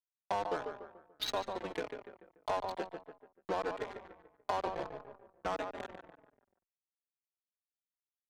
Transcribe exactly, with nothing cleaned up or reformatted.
Auburn, Sausalito, Austin, Lauderdale, Ottawa, Nottingham.